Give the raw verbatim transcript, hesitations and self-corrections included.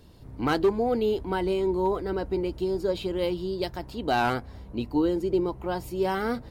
Madhumuni, malengo na mapendekezo ya sheria hii ya katiba ni kuenzi demokrasia